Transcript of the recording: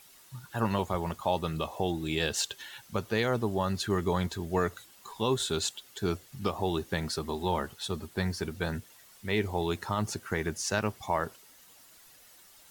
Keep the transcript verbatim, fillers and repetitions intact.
I don't know if I want to call them the holiest, but they are the ones who are going to work closest to the holy things of the Lord. So the things that have been made holy, consecrated, set apart